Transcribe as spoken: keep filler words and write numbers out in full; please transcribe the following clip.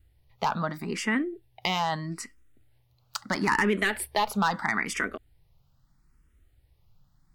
that motivation. And, but yeah, I mean, that's, that's my primary struggle.